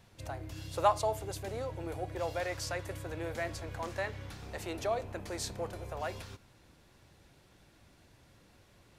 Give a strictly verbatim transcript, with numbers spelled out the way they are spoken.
time. So that's all for this video, and we hope you're all very excited for the new events and content. If you enjoyed, then please support it with a like.